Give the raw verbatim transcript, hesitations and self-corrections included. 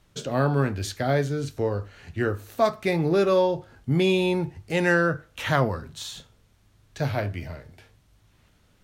armor and disguises for your fucking little mean inner cowards to hide behind.